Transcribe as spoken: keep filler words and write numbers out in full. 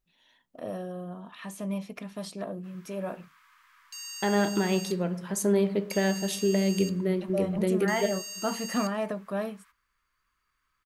أه حاسة ان هي فكرة فاشلة اوي. انت ايه رأيك؟ انا معاكي برضو، حاسه ان هي فكره فاشله جدا جدا انت معايا جدا. ومتفقة معايا، طب كويس.